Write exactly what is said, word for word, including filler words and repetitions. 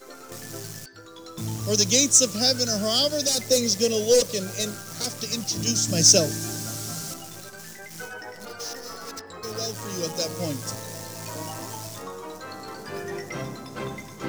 or the gates of heaven, or however that thing's going to look, and, and have to introduce myself. Go well for you at that point.